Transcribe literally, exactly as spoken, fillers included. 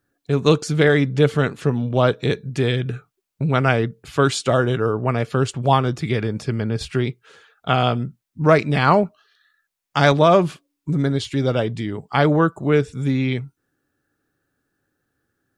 It looks very different from what it did when I first started or when I first wanted to get into ministry. Um, right now, I love the ministry that I do. I work with the